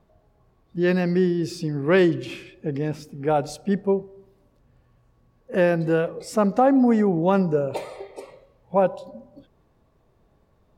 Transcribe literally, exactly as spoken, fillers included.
The enemy is enraged against God's people. And uh, sometimes we wonder what